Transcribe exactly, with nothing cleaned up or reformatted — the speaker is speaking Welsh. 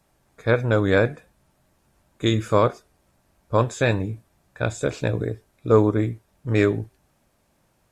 Cernywiaid, Geuffordd, Pontsenni, Castell Newydd, Lowri, Myw.